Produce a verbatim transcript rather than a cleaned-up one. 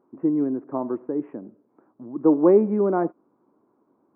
Continue in this conversation. The way you and I